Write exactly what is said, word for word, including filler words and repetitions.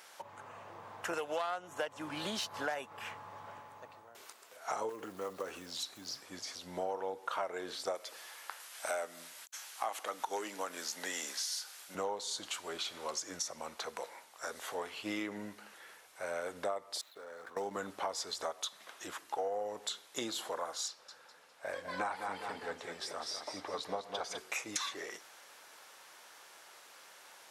to the ones that you least like. Thank you very much. I will remember his, his, his, his moral courage that um, after going on his knees, no situation was insurmountable. And for him, uh, that uh, Roman passage that if God is for us, uh, nothing can be against us. It was not just a cliche.